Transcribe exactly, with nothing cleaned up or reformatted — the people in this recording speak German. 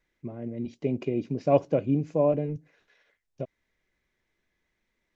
Ich meine, wenn ich denke, ich muss auch dahin fahren,